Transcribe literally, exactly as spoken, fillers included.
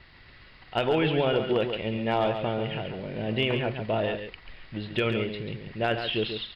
I've always wanted a Blick, and now I finally had one, and I didn't even have to buy it. It was donated to me, and that's just